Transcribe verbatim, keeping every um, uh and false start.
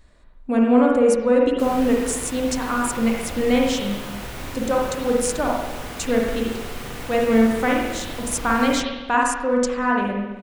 When one of those woebegone looks seemed to ask an explanation, the doctor would stop to repeat, whether in French or Spanish, Basque or Italian,